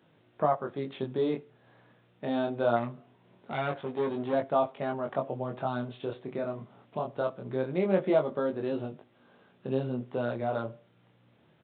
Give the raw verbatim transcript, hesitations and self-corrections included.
proper feet should be. And um, I actually did inject off camera a couple more times just to get them plumped up and good. And even if you have a bird that isn't that isn't uh, got a